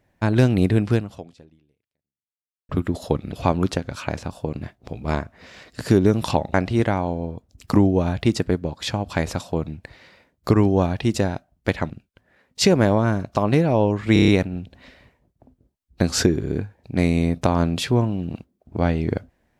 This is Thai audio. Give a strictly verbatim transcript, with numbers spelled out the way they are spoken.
อ่ะเรื่องนี้เพื่อนๆคงจะรีเลททุกๆคนความรู้จักกับใครสักคนนะผมว่าก็คือเรื่องของการที่เรากลัวที่จะไปบอกชอบใครสักคนกลัวที่จะไปทำเชื่อไหมว่าตอนที่เราเรียนหนังสือในตอนช่วงวัยแบบ